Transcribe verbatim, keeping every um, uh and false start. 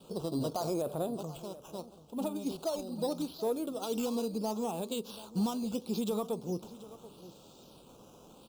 बता के गया फ्रेंड। तो मतलब इसका एक बहुत ही सॉलिड आइडिया मेरे दिमाग में आया कि मान लीजिए किसी जगह पे भूत